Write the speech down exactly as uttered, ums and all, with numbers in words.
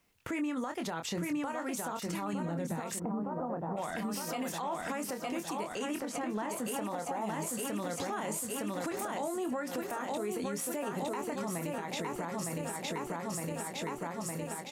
Premium luggage options, premium buttery soft Italian leather bags, more. And it's all priced at fifty to eighty percent less than similar brands. Similar brands. Similar Quince only works with factories that use safe and ethical manufacturing practices.